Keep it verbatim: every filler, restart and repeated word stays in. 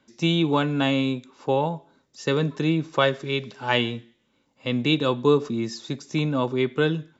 T one nine four seven three five eight I and date of birth is sixteen of April